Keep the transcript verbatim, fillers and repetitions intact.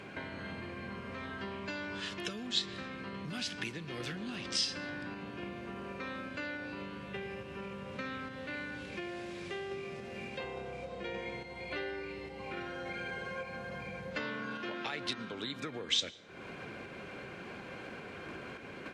Those must be the Northern Lights. Well, I didn't believe there were such...